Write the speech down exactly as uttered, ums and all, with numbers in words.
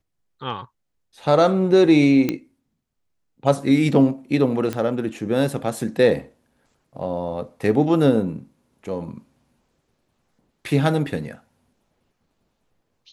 어, 사람들이 봤, 이 동, 이 동물을 사람들이 주변에서 봤을 때, 어, 대부분은 좀 피하는 편이야.